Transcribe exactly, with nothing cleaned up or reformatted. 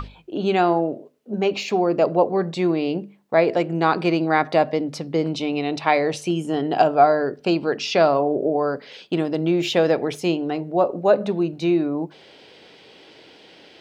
you know, make sure that what we're doing, right, like not getting wrapped up into binging an entire season of our favorite show or, you know, the new show that we're seeing. Like what, what do we do